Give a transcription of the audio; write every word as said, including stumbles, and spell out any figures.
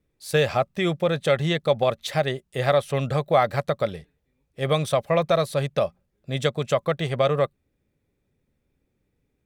ସେ ହାତୀ ଉପରେ ଚଢ଼ି ଏକ ବର୍ଚ୍ଛାରେ ଏହାର ଶୁଣ୍ଢକୁ ଆଘାତ କଲେ ଏବଂ ସଫଳତାର ସହିତ ନିଜକୁ ଚକଟି ହେବାରୁ ରକ୍ଷାକଲେ ।